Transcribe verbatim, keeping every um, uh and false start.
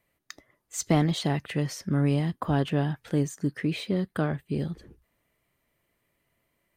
Spanish actress Maria Cuadra plays Lucrecia Garfield.